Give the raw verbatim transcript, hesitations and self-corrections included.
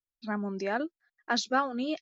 Guerra Mundial es va unir